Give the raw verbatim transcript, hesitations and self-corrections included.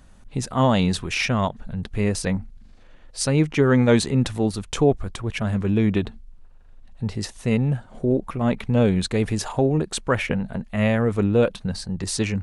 His eyes were sharp and piercing, save during those intervals of torpor to which I have alluded, and his thin, hawk-like nose gave his whole expression an air of alertness and decision.